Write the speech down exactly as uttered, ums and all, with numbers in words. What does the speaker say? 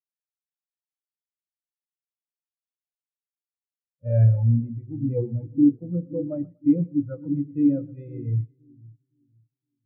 É um inimigo meu, mas eu, como eu estou mais tempo, já comecei a ver